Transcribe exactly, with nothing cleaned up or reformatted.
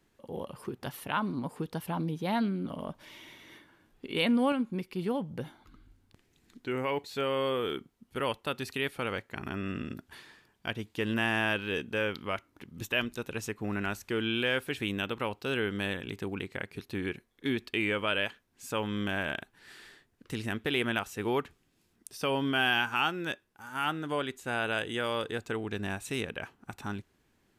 och skjuta fram och skjuta fram igen. Och det är enormt mycket jobb. Du har också pratat, du skrev förra veckan en artikel när det var bestämt att restriktionerna skulle försvinna. Då pratade du med lite olika kulturutövare som eh, till exempel Emil Lassegård. Som eh, han, han var lite så här, jag, jag tror det när jag ser det. Att han